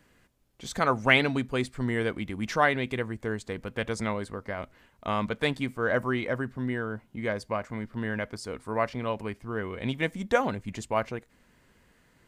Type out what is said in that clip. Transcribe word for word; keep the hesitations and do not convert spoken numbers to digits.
just kind of randomly placed premiere that we do. We try and make it every Thursday, but that doesn't always work out. Um, but thank you for every every premiere you guys watch when we premiere an episode, for watching it all the way through. And even if you don't, if you just watch like